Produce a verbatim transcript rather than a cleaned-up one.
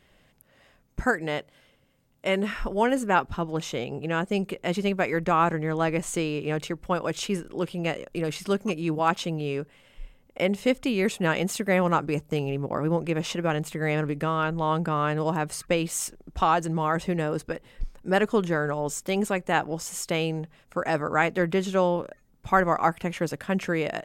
pertinent. And one is about publishing. You know, I think as you think about your daughter and your legacy, you know, to your point, what she's looking at, you know, she's looking at you, watching you. And fifty years from now, Instagram will not be a thing anymore. We won't give a shit about Instagram. It'll be gone, long gone. We'll have space pods in Mars, who knows. But medical journals, things like that will sustain forever, right? They're a digital part of our architecture as a country,